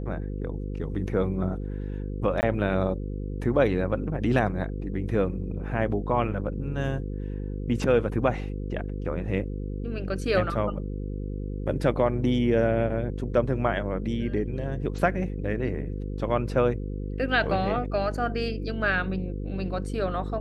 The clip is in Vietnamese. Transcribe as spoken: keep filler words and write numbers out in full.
mà kiểu kiểu bình thường là vợ em là thứ bảy là vẫn phải đi làm ạ, thì bình thường hai bố con là vẫn ờ, đi chơi vào thứ bảy, dạ, kiểu như thế. Nhưng mình có chiều Em nó cho không? vẫn cho con đi ờ, trung tâm thương mại hoặc là đi Ừ. đến ờ, hiệu sách ấy đấy để cho con chơi, Tức là kiểu như thế. có có cho đi nhưng mà mình mình có chiều nó không?